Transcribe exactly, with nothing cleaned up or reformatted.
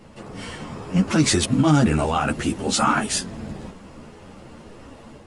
That place is mud in a lot of people's eyes.